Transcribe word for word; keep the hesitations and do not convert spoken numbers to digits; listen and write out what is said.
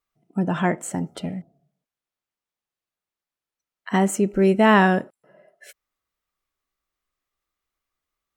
or the heart center. As you breathe out,